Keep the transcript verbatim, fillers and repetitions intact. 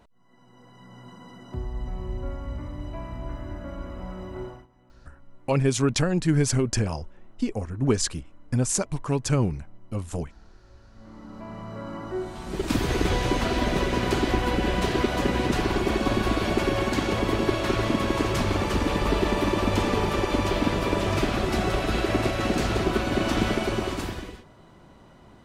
On his return to his hotel, he ordered whiskey in a sepulchral tone of voice.